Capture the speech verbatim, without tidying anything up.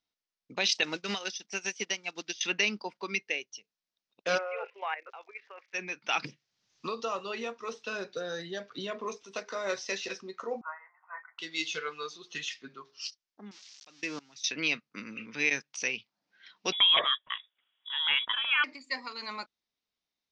Бачите, ми думали, що це засідання буде швиденько в комітеті. Е... офлайн, а вийшло все не так. Ну да, но я просто, это, я, я просто такая вся сейчас микробна, я не знаю, як я вечором на зустріч піду. Подивимося, ні, ви цей... От... Галина Миколаївна.